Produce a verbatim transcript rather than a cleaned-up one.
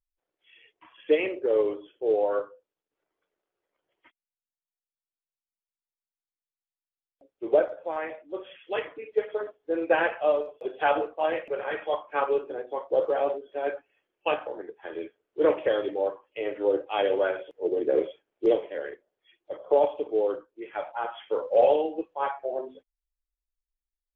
Same goes for the web client. Looks slightly different than that of the tablet client. When I talk tablets and I talk web browsers, guys, platform independent. We don't care anymore. Android, iOS, or Windows. We don't care anymore. Across the board, we have apps for all the platforms